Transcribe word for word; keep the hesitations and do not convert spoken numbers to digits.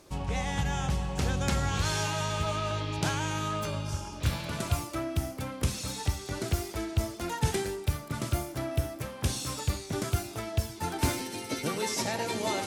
We sat and watched